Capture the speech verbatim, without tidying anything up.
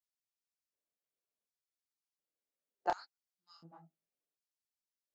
Так, мама.